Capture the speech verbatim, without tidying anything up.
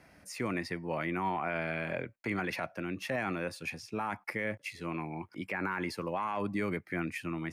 se vuoi, no? Eh, prima le chat non c'erano, adesso c'è Slack, ci sono i canali solo audio che prima non ci sono mai